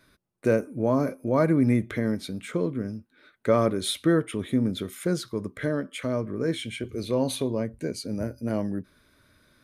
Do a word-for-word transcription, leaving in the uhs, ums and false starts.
that why why do we need parents and children? God is spiritual, humans are physical. The parent-child relationship is also like this. And that, now I'm re-